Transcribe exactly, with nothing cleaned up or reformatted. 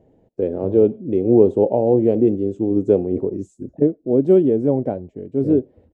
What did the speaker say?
对，然后就领悟了说，哦，原来炼金术是这么一回事。欸、我就也是这种感觉，就是